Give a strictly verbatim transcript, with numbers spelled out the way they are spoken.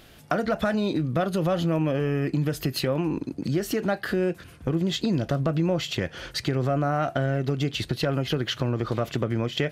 Ale dla pani bardzo ważną inwestycją jest jednak również inna, ta w Babimoście, skierowana do dzieci, specjalny ośrodek szkolno-wychowawczy w Babimoście.